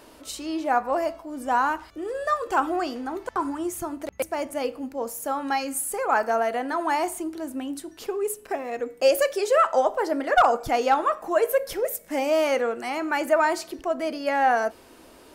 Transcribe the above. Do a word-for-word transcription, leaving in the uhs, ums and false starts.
Já vou recusar. Não tá ruim, não tá ruim. São três pets aí com poção, mas sei lá, galera, não é simplesmente o que eu espero. Esse aqui já, opa, já melhorou, que aí é uma coisa que eu espero, né? Mas eu acho que poderia